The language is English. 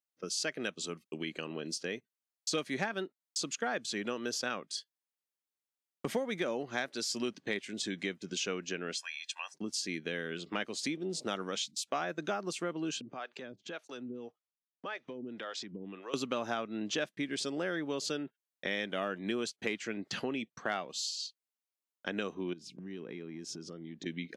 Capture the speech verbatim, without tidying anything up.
the second episode of the week on Wednesday. So if you haven't, subscribe so you don't miss out. Before we go, I have to salute the patrons who give to the show generously each month. Let's see, there's Michael Stevens, Not a Russian Spy, The Godless Revolution Podcast, Jeff Linville, Mike Bowman, Darcy Bowman, Rosabelle Howden, Jeff Peterson, Larry Wilson, and our newest patron, Tony Prouse. I know who his real alias is on YouTube.